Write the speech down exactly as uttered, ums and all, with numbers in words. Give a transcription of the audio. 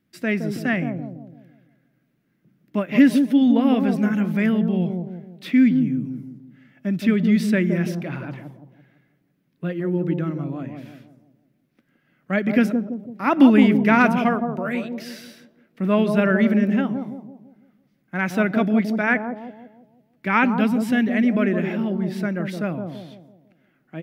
stays the same. But his full love is not available to you until you say, yes, God, let your will be done in my life. Right? Because I believe God's heart breaks for those that are even in hell. And I said a couple weeks back, God doesn't send anybody to hell, we send ourselves. Right?